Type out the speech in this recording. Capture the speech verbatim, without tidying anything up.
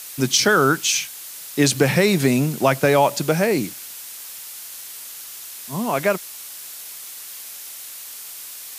the church is behaving like they ought to behave. Oh, I got to.